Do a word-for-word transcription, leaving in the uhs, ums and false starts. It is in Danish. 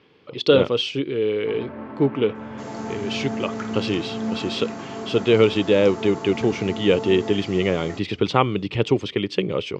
I stedet ja. for at sy- øh, google øh, cykler. Præcis, præcis. Så, så det, jeg hørte sige, det er jo, det er jo, det er jo to synergier. Det, det er ligesom yin og yang. De skal spille sammen, men de kan to forskellige ting også jo.